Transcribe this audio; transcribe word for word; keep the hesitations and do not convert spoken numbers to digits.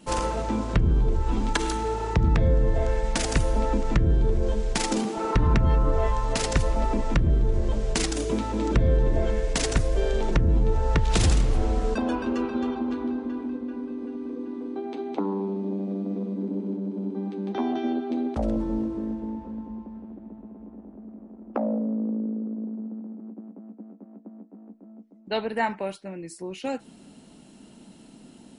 Dobar dan, poštovani slušalci.